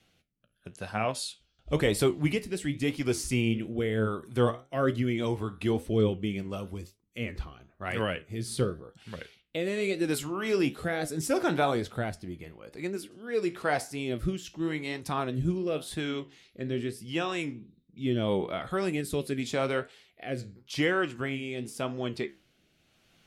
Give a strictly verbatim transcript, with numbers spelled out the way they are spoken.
at the house. Okay, so we get to this ridiculous scene where they're arguing over Guilfoyle being in love with Anton, right? Right. His server. Right. And then they get to this really crass, and Silicon Valley is crass to begin with. Again, this really crass scene of who's screwing Anton and who loves who, and they're just yelling, you know, uh, hurling insults at each other as Jared's bringing in someone to